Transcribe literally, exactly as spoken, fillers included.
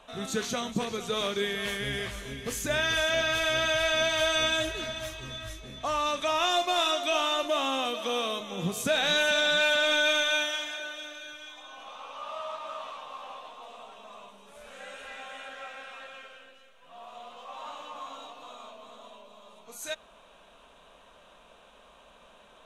رو چشم پا بذاری حسین آقام آقام آقام حسین حسین